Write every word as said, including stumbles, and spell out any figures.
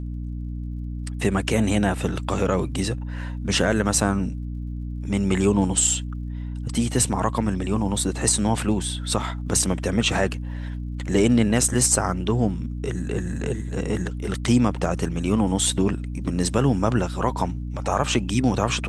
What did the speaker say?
في مكان هنا في القاهرة والجيزة مش اقل مثلا من مليون ونص. تيجي تسمع رقم المليون ونص ده تحس ان هو فلوس صح، بس ما بتعملش حاجة، لان الناس لسه عندهم ال ال ال ال القيمة بتاعت المليون ونص دول بالنسبة لهم مبلغ، رقم ما تعرفش تجيبه، ما تعرفش